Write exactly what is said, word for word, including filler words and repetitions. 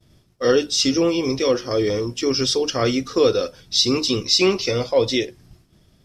而其中一名调查员就是搜查一课的刑警新田浩介。